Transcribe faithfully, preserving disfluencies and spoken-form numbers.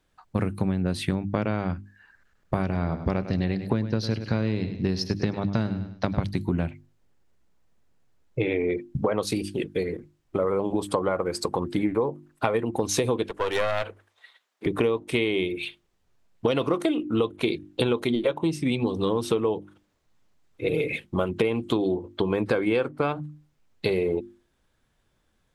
o recomendación para, para, para tener en cuenta acerca de, de este tema tan, tan particular? Eh, bueno, sí, eh, la verdad un gusto hablar de esto contigo. A ver, un consejo que te podría dar. Yo creo que, bueno, creo que lo que en lo que ya coincidimos, ¿no? Solo eh, mantén tu, tu mente abierta, eh,